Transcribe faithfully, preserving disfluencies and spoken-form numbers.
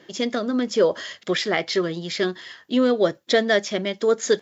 以前等那么久不是来质问医生，因为我真的前面多次